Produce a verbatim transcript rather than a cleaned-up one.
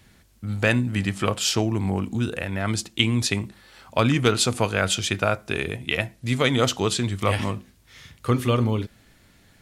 vanvittigt flot solomål ud af nærmest ingenting. Og alligevel så får Real Sociedad, øh, ja, de får egentlig også scoret sindssygt flot ja, mål. Kun flotte mål.